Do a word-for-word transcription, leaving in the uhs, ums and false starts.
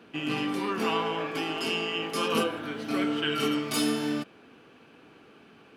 We were on the eve of destruction.